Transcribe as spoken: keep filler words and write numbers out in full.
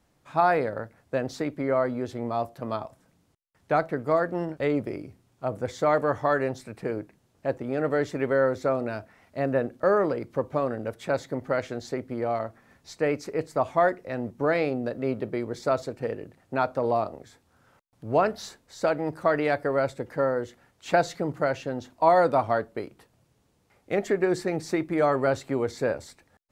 higher than C P R using mouth-to-mouth. Doctor Gordon Avey of the Sarver Heart Institute at the University of Arizona, and an early proponent of chest compression C P R, states it's the heart and brain that need to be resuscitated, not the lungs. Once sudden cardiac arrest occurs, chest compressions are the heartbeat. Introducing C P R Rescue Assist,